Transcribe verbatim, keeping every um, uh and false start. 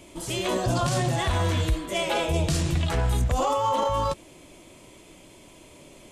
till our dying day. Oh.